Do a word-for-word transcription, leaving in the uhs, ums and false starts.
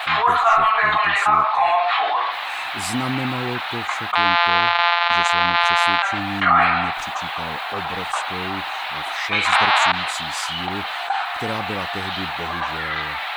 Znamenalo to však jen to, že svému přesvědčení méně přičítal obrovskou a vše zdrcující sílu, která byla tehdy bohužel